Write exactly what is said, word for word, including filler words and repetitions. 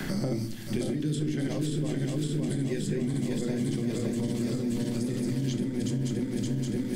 Das wieder so schön auszubauen, auszubauen, jetzt denken, jetzt denken, jetzt denken, jetzt denken,